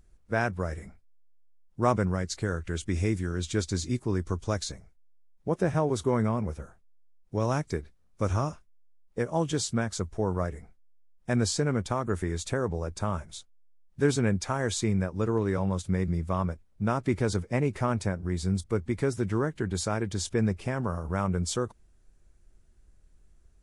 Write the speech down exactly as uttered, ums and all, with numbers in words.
Bad writing. Robin Wright's character's behavior is just as equally perplexing. What the hell was going on with her? Well acted, but huh? It all just smacks of poor writing. And the cinematography is terrible at times. There's an entire scene that literally almost made me vomit, not because of any content reasons but because the director decided to spin the camera around in circles.